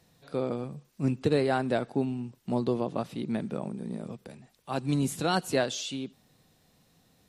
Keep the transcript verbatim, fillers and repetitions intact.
că în trei ani de acum Moldova va fi membru a Uniunii Europene. Administrația și